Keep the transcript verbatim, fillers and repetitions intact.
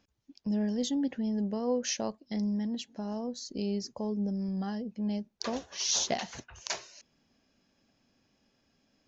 The relation between the bow shock and managed pause is called the magneto-sheath.